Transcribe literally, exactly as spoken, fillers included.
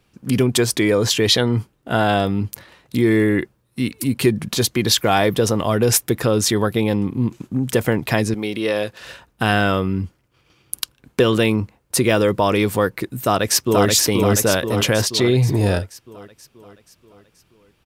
you don't just do illustration. Um, you're you, you could just be described as an artist because you're working in m- different kinds of media, um, building together a body of work that explores, that explores themes that, that interest you. Yeah.